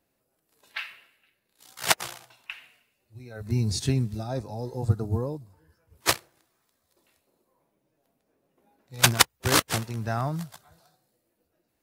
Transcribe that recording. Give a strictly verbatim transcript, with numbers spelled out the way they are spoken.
We are being streamed live all over the world. Okay, now break something down.